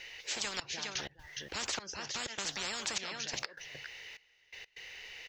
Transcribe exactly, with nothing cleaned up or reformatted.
Siedział na plaży, patrząc na fale rozbijające się o brzeg.